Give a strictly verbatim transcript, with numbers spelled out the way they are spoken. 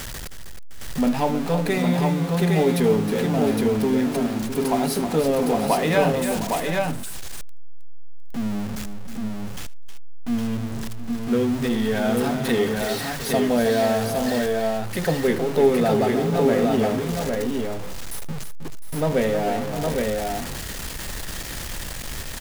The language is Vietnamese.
mình không có cái mình không có cái môi trường để môi trường tôi tôi, tôi thỏa sức quần bảy á bảy á lương thì thấp thiệt, xong rồi xong rồi cái công việc của tôi là bạn biết nó về gì không? Nó về gì không? Nó về nó về